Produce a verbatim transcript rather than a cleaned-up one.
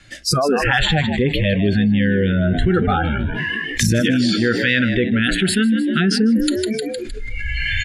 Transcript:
Saw this hashtag dickhead was in your uh, Twitter bio. Does that yes. mean you're a fan of Dick Masterson, I assume?